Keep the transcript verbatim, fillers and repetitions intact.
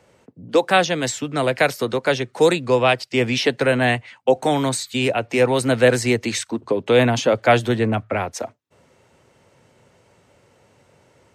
dokážeme, súdne lekárstvo dokáže korigovať tie vyšetrené okolnosti a tie rôzne verzie tých skutkov. To je naša každodenná práca.